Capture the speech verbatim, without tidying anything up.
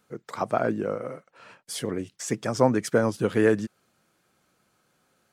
travail euh, sur les, ces quinze ans d'expérience de réalisation